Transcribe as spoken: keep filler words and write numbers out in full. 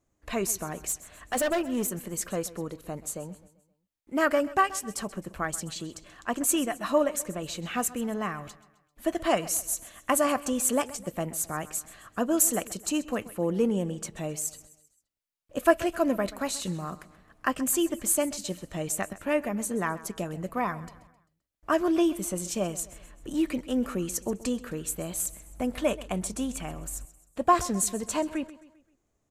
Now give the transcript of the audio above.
post spikes, as I won't use them for this close-bordered fencing. Now going back to the top of the pricing sheet, I can see that the whole excavation has been allowed. For the posts, as I have deselected the fence spikes, I will select a two point four linear metre post. If I click on the red question mark, I can see the percentage of the post that the programme has allowed to go in the ground. I will leave this as it is, but you can increase or decrease this, then click Enter Details. The buttons for the temporary